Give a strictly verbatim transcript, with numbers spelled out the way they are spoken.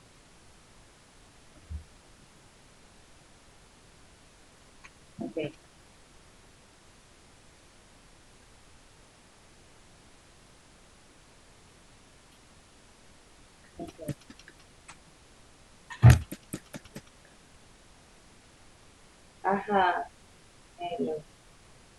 Ok. Okay. Ajá. Hello.